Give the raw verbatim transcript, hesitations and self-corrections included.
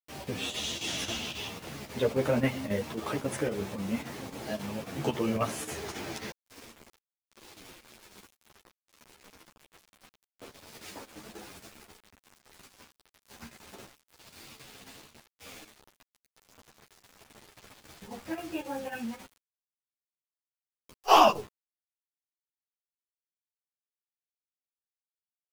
よし。じゃあこれからね、えーと、快活クラブの方にね、あの行こうと思います。